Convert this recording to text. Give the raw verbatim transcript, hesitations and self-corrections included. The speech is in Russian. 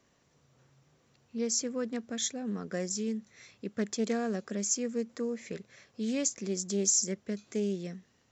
я сегодня пошла в магазин и потеряла красивый туфель есть ли здесь запятые